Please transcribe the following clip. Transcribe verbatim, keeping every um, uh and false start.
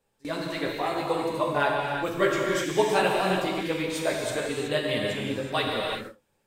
The Undertaker finally going to come back with retribution. What kind of Undertaker can we expect? It's going to be the Dead Man. It's going to be the Viper.